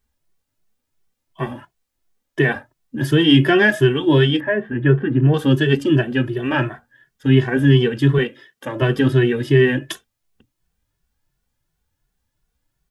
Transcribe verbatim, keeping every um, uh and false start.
哦，对啊，那所以刚开始如果一开始就自己摸索，这个进展就比较慢嘛，所以还是有机会找到，就是有些